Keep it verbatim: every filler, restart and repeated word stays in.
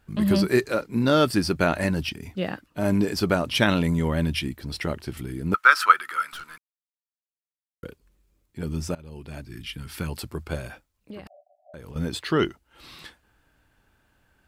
Because mm-hmm. it, uh, nerves is about energy. Yeah. And it's about channeling your energy constructively. And the best way to go into an, you know, there's that old adage, you know, fail to prepare. Yeah. And it's true.